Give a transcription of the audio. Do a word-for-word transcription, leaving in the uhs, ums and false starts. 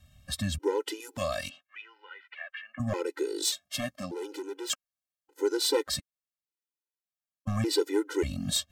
is brought to you by Real Life Caption Eroticas. Check the link in the description for the sexy rays of your dreams.